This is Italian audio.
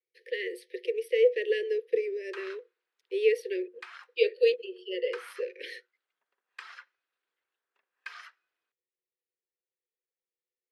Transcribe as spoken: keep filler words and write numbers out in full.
Class, perché mi stavi parlando prima, no? E io sono più a quindici adesso.